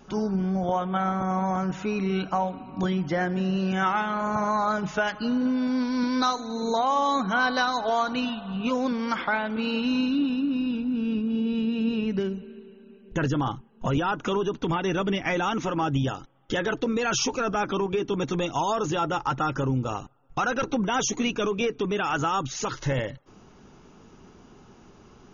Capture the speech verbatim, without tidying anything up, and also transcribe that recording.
ومن في الأرض جميعا فإن الله لغني حميد। तर्जमा, और याद करो जब तुम्हारे रब ने ऐलान फरमा दिया कि अगर तुम मेरा शुक्र अदा करोगे तो मैं तुम्हें और ज्यादा अता करूंगा, और अगर तुम नाशुक्री करोगे तो मेरा अजाब सख्त है।